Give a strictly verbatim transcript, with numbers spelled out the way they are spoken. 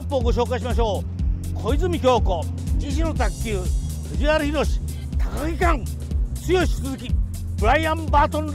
をご紹介しましょう。小泉京子、西野卓球、藤原宏、高木寛、剛鈴木、ブライアン・バートン